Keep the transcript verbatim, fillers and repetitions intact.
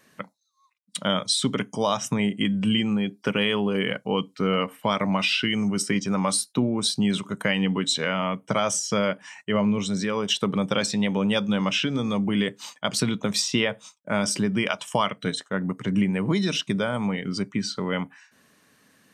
супер классные и длинные трейлы от э, фар машин. Вы стоите на мосту, снизу какая-нибудь э, трасса, и вам нужно сделать, чтобы на трассе не было ни одной машины, но были абсолютно все э, следы от фар, то есть как бы при длинной выдержке, да, мы записываем